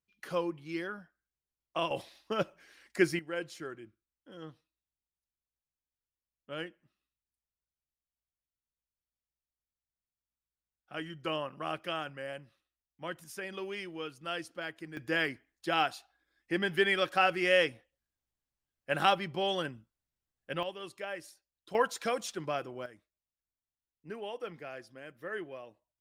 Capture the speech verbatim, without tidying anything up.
code year? Oh, because he redshirted. Yeah. Right? How you doing? Rock on, man. Martin Saint Louis was nice back in the day. Josh, him and Vinny LeCavier and Javi Bolin and all those guys. Torts coached him, by the way. Knew all them guys, man, very well.